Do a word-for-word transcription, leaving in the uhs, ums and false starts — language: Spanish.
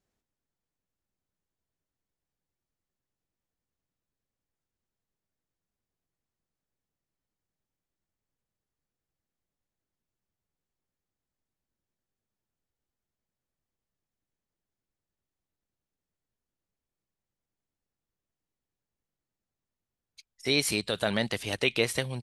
Sí, sí, totalmente. Fíjate que este es un